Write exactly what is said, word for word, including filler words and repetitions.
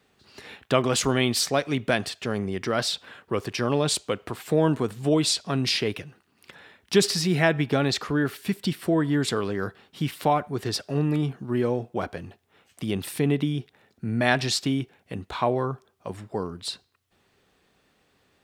Douglas remained slightly bent during the address, wrote the journalist, but performed with voice unshaken. Just as he had begun his career fifty-four years earlier, he fought with his only real weapon, the infinity, majesty, and power of words.